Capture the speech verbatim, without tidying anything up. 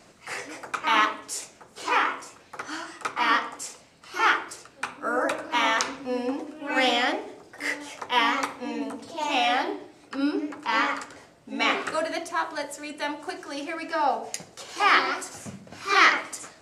At, cat. At, hat. Er, at, n, ran. At, n, can. M, at, mat. Go to the top. Let's read them quickly. Here we go. Cat.